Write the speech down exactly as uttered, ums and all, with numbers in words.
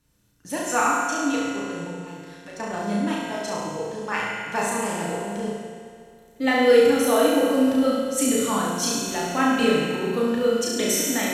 Rất rõ trách nhiệm của từng bộ ngành và trong đó nhấn mạnh vai trò của Bộ Thương mại và sau này là Bộ Công Thương. Là người theo dõi Bộ Công Thương, xin được hỏi chị là quan điểm của Bộ Công Thương trước đề xuất này